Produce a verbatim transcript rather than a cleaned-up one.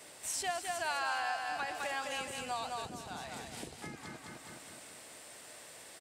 It's just uh, my family's not that tired.